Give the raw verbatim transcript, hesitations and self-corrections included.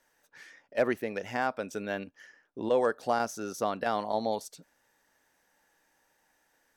everything that happens. And then lower classes on down, almost